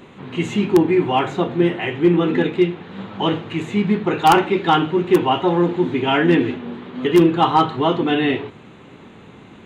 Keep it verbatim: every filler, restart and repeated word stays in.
किसी को भी व्हाट्सएप में एडमिन बन करके और किसी भी प्रकार के कानपुर के वातावरण को बिगाड़ने में यदि उनका हाथ हुआ तो मैंने